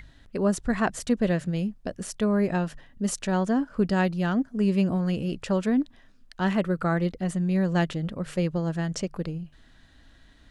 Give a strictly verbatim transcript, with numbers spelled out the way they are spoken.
It was perhaps stupid of me, but the story of Mistrelda, who died young, leaving only eight children, I had regarded as a mere legend or fable of antiquity.